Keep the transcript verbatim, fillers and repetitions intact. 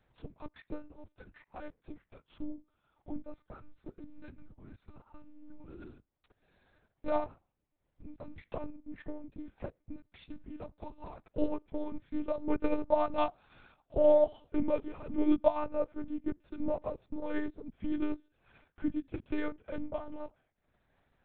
zum Abstellen auf den Schreibtisch dazu und das Ganze in Nenngröße H null. Ja, und dann standen schon die Fettnäpfchen wieder parat. O-Ton, vieler Modellbahner. Och, immer die H null-Bahner, für die gibt's immer was Neues und vieles für die T T und N-Bahner.